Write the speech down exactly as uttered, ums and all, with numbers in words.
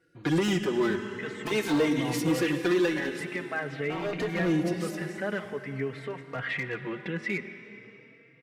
Believe the word. These ladies, these are three ladies. که مزرعه‌ای که یعقوب به پسر خود یوسف بخشیده بود رسید.